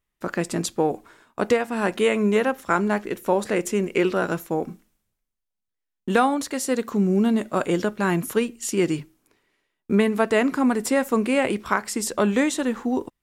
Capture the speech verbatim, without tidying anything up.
fra Christiansborg, og derfor har regeringen netop fremlagt et forslag til en ældrereform. Loven skal sætte kommunerne og ældreplejen fri, siger de. Men hvordan kommer det til at fungere i praksis, og løser det hu-